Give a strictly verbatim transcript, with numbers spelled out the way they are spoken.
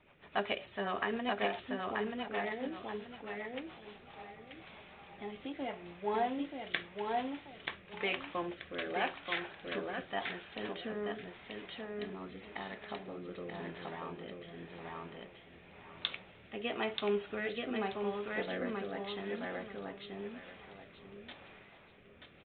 Okay, so I'm gonna okay, so I'm gonna grab some squares, and I think I have one, I think I have one big foam square left. Foam square left. Put that in the center. Put that in the center, and I'll just add a couple little ones around it. Around it. I get my foam squares. Get my foam squares by recollection. By recollection.